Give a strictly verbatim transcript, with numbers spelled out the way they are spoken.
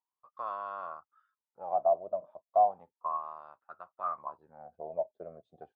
아까 너가 나보단 가까우니까 바닷바람 맞으면서 음악 들으면 진짜